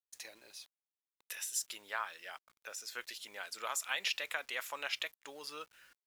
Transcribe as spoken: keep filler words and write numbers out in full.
extern ist. Das ist genial, ja. Das ist wirklich genial. Also du hast einen Stecker, der von der Steckdose